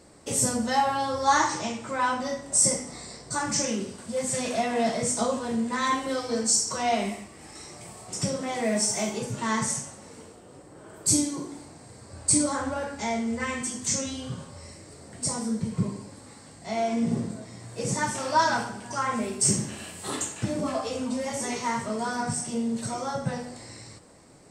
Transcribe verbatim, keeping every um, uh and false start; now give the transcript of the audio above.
It's a very large and crowded country. U S A area is over nine million square kilometers and it has two hundred ninety-three thousand people. And it has a lot of climate. People in U S A have a lot of skin color, but